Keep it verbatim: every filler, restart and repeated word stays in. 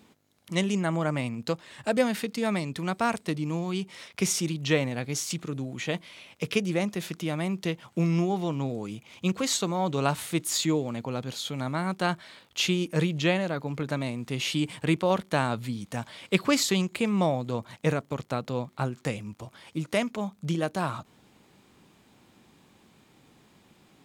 Nell'innamoramento abbiamo effettivamente una parte di noi che si rigenera, che si produce e che diventa effettivamente un nuovo noi. In questo modo l'affezione con la persona amata ci rigenera completamente, ci riporta a vita. E questo in che modo è rapportato al tempo? Il tempo dilatato.